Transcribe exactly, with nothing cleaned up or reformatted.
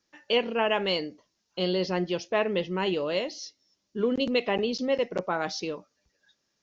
És rarament, en les angiospermes mai ho és, l'únic mecanisme de propagació.